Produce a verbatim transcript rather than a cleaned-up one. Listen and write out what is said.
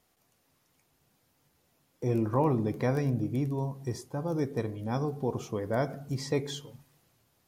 El rol de cada individuo estaba determinado por su edad y sexo.